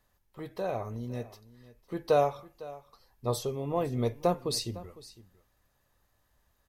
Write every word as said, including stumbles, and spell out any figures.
Plus tard, Ninette, plus tard. Dans ce moment, il m'est impossible.